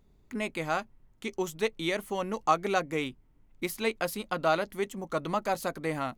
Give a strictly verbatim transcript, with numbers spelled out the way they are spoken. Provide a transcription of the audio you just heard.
ਨੇ ਕਿਹਾ ਕਿ ਉਸ ਦੇ ਈਅਰਫੋਨ ਨੂੰ ਅੱਗ ਲੱਗ ਗਈ, ਇਸ ਲਈ ਅਸੀਂ ਅਦਾਲਤ ਵਿੱਚ ਮੁਕੱਦਮਾ ਕਰ ਸਕਦੇ ਹਾਂ।